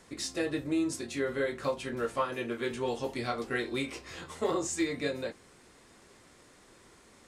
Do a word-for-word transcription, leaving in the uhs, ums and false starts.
Extended means that you're a very cultured and refined individual. Hope you have a great week. We'll see you again next